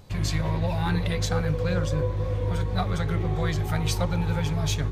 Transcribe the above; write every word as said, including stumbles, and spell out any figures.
You can see a lot of Annex Annan players. That was, a, that was a group of boys that finished third in the division last year.